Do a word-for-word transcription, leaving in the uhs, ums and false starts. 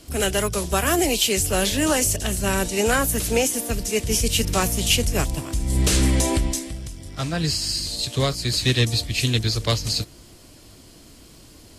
На дорогах Барановичей сложилось за двенадцать месяцев две тысячи двадцать четвёртого. Анализ ситуации в сфере обеспечения безопасности